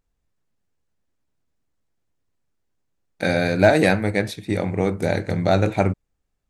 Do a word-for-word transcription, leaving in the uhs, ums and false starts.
آه لا يا عم، ما كانش فيه امراض، ده كان بعد الحرب.